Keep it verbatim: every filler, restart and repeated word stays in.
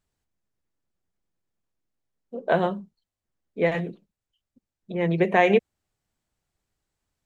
اه. يعني يعني بتعاني.